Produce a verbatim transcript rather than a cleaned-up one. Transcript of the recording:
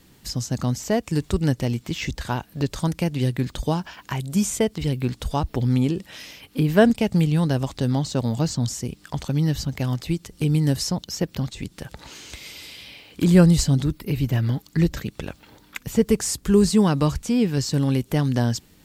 cent cinquante-sept, le taux de natalité chutera de trente-quatre virgule trois à dix-sept virgule trois pour mille et vingt-quatre millions d'avortements seront recensés entre mille neuf cent quarante-huit et mille neuf cent soixante-dix-huit. Il y en eut sans doute, évidemment, le triple. Cette explosion abortive, selon les termes d'un